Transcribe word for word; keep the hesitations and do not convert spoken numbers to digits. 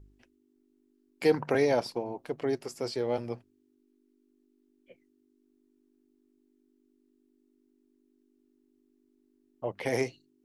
¿Qué empleas o qué proyecto estás llevando? Ok.